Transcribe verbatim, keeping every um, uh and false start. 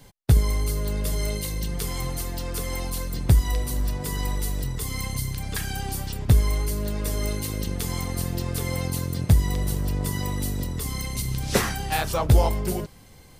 As I walk through